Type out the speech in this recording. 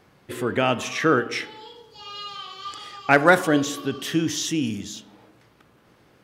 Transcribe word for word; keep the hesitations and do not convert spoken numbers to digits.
For God's church, I reference the two C's.